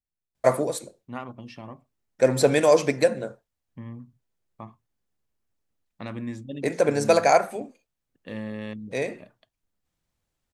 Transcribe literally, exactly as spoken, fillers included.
عرفوه اصلا. لا ما كانش يعرف. كانوا مسمينه عشب الجنه. امم. صح. انا بالنسبه لي انت بالنسبه لك عارفه؟ آه... ايه؟